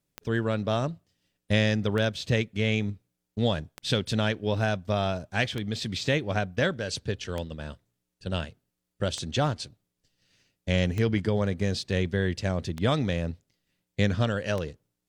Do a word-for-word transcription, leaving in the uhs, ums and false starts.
three-run bomb, and the Rebs take game one. So tonight we'll have, uh, actually Mississippi State will have their best pitcher on the mound tonight, Preston Johnson. And he'll be going against a very talented young man in Hunter Elliott.